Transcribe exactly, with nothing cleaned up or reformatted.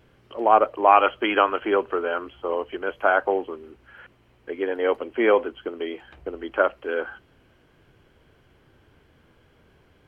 a lot of a lot of speed on the field for them. So if you miss tackles and they get in the open field, it's going to be going to be tough to